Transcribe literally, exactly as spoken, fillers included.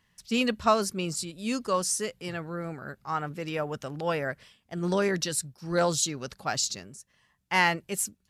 Being deposed means you, you go sit in a room or on a video with a lawyer, and the lawyer just grills you with questions. And it's